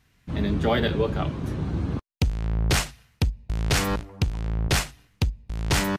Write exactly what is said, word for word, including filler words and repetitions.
and enjoy that workout.